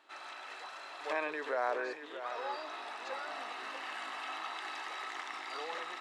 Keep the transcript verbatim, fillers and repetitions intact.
And a new battery.